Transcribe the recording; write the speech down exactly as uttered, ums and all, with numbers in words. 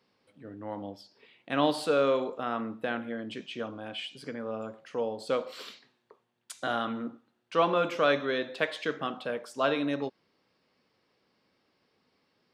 your normals. And also um, down here in G L Mesh, there's going to be a lot of control. So um, draw mode, tri-grid, texture, pump text, lighting enable.